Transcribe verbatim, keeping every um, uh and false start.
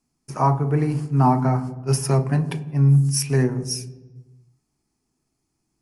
is arguably Naga, the serpent in Slayers.